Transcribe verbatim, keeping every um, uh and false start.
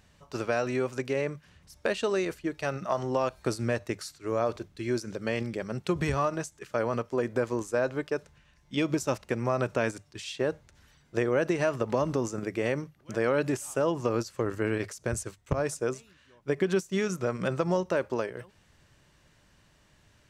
to the value of the game, especially if you can unlock cosmetics throughout it to use in the main game. And to be honest, if I want to play devil's advocate, Ubisoft can monetize it to shit. They already have the bundles in the game, they already sell those for very expensive prices. They could just use them in the multiplayer.